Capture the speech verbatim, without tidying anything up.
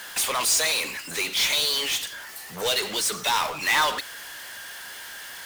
That's what I'm saying. They changed what it was about. Now